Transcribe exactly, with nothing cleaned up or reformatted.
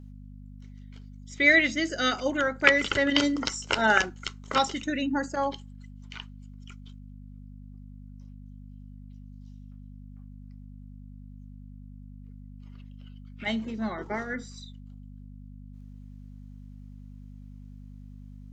Spirit, is this uh, older Aquarius feminine uh, prostituting herself? Main female reverse.